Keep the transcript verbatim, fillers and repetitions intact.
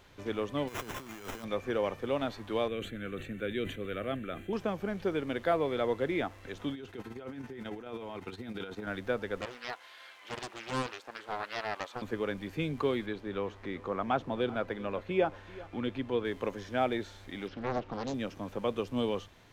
Desde los nuevos estudios de Onda Cero Barcelona, situados en el ochenta y ocho de la Rambla, justo enfrente del mercado de la Boquería, estudios que oficialmente ha inaugurado al presidente de la Generalitat de Cataluña, Jordi Pujol, esta misma mañana a las once cuarenta y cinco, y desde los que con la más moderna tecnología, un equipo de profesionales ilusionados como niños con zapatos nuevos